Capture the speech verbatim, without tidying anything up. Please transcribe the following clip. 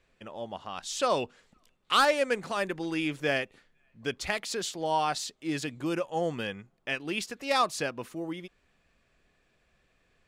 in Omaha. So I am inclined to believe that the Texas loss is a good omen, at least at the outset, before we